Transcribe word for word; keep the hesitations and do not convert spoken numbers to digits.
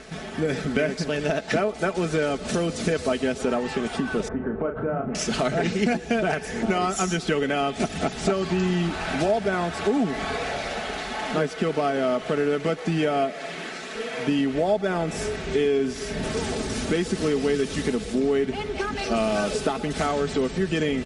Can you explain that? that? That was a pro tip, I guess, that I was going to keep a secret. But uh, sorry, that's nice. No, I'm just joking. Uh, so the wall bounce. Ooh, nice kill by uh, Predator. But the uh, the wall bounce is basically a way that you can avoid uh, stopping power. So if you're getting